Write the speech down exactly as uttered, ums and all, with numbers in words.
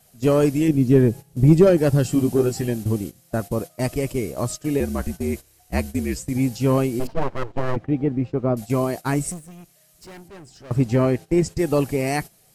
জয় দিয়ে নিজের বিজয় গাথা শুরু করেছিলেন ধোনি। তারপর একে একে অস্ট্রেলিয়ার মাটিতে একদিনের সিরিজ জয়, ক্রিকেট বিশ্বকাপ জয়, আইসিসি চ্যাম্পিয়ন্স ট্রফি জয়, টেস্টে দলকে এক